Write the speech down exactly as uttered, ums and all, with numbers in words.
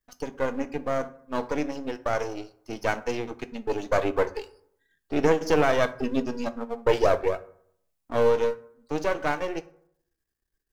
Master करने के बाद नौकरी नहीं मिल पा रही थी, जानते ही हो कितनी बेरोजगारी बढ़ गई। तो इधर चला आया, फिल्मी दुनिया में मुंबई आ गया और दो चार गाने लिख